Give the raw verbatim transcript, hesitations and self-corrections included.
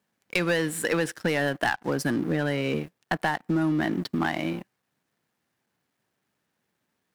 it was it was clear that that wasn't really, at that moment, my